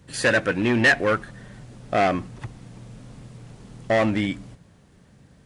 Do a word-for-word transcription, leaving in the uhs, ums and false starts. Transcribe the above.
set up a new network um, on the